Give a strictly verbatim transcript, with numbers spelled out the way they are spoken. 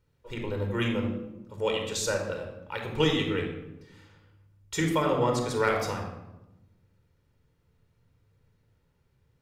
people in agreement of what you've just said there. I completely agree. Two final ones because we're out of time.